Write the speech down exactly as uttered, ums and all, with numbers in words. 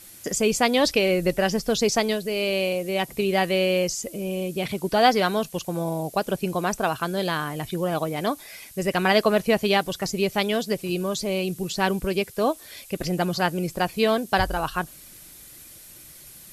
Seis años que detrás de estos seis años de, de actividades eh, ya ejecutadas llevamos pues como cuatro o cinco más trabajando en la, en la figura de Goya, ¿no? Desde Cámara de Comercio hace ya pues casi diez años decidimos eh, impulsar un proyecto que presentamos a la Administración para trabajar